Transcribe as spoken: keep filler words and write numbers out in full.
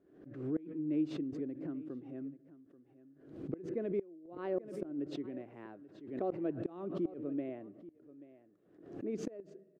great nation is going to come from him. But it's going to be a wild son that you're going to have. He calls him a donkey of a man. And he says,